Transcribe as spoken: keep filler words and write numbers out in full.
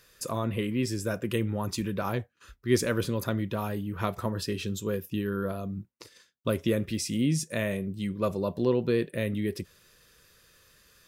on Hades is that the game wants you to die, because every single time you die, you have conversations with your um like the N P Cs, and you level up a little bit, and you get to